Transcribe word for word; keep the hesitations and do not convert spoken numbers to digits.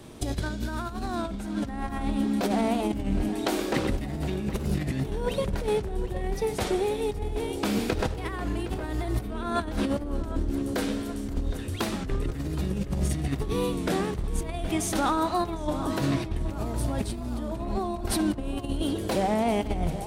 Slow, that's what you do to me, yeah.